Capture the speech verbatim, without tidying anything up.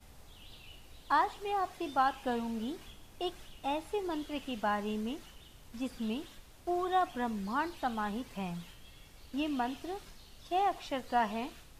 आज मैं आपसे बात करूंगी एक ऐसे मंत्र के बारे में जिसमें पूरा ब्रह्मांड समाहित है। ये मंत्र छह अक्षर का है